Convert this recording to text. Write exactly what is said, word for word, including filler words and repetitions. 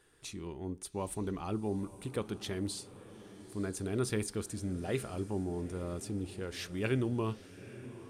Und zwar von dem Album Kick Out the Jams von neunzehnhunderteinundsechzig aus diesem Live-Album und eine ziemlich schwere Nummer.